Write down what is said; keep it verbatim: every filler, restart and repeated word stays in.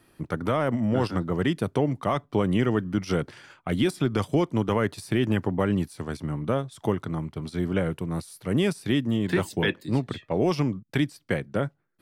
Тогда можно uh-huh. говорить о том, как планировать бюджет. А если доход, ну давайте среднее по больнице возьмем, да? Сколько нам там заявляют у нас в стране средний доход? Ну, предположим, тридцать пять, да?